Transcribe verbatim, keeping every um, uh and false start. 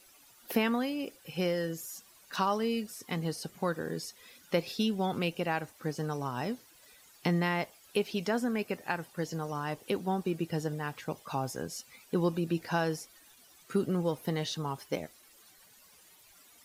family, his colleagues, and his supporters that he won't make it out of prison alive, and that if he doesn't make it out of prison alive, it won't be because of natural causes. It will be because Putin will finish him off there.